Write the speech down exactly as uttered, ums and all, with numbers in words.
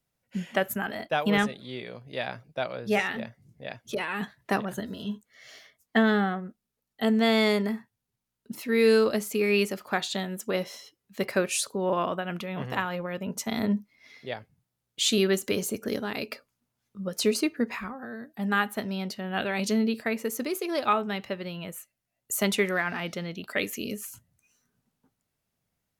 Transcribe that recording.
that's not it. That you wasn't know? you. Yeah. That was, yeah. Yeah. Yeah. Yeah. That yeah. wasn't me. Um, and then through a series of questions with the coach school that I'm doing with mm-hmm. Allie Worthington. Yeah. She was basically like, what's your superpower? And that sent me into another identity crisis. So basically all of my pivoting is centered around identity crises.